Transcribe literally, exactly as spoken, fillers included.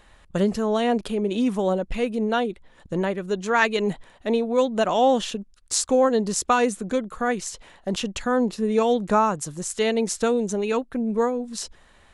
But into the land came an evil and a pagan knight, the Knight of the Dragon, and he willed that all should scorn and despise the good Christ, and should turn to the old gods of the standing stones and the oaken groves.